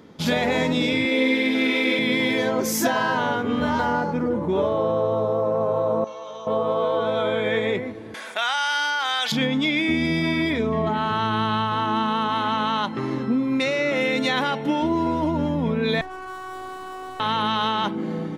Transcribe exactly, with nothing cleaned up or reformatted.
женился на другой, а женила меня пуля.